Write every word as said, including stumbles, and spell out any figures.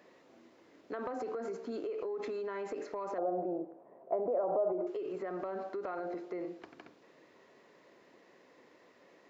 Number sequence is T eight zero three nine six four seven B. And date of birth is eighth December two thousand fifteen.